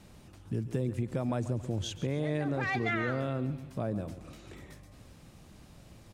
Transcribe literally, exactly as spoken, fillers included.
Ele tem que ficar mais na Afonso Pena, Floriano. Vai não.